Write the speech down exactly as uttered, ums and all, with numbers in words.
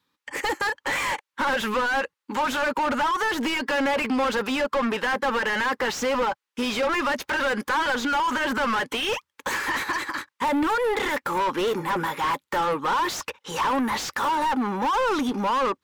Esber, vos recordeu del dia que en Eric mos havia convidat a berenar a casa seva i jo m'hi vaig presentar a les nou des de matí? En un racó ben amagat del bosc hi ha una escola molt i molt